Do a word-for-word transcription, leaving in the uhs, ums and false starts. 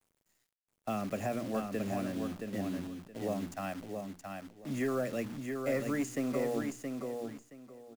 Um, but haven't worked um, in one, worked in, in one in a long time. A long time. You're right. Like you're right. Every like, single, every single, every single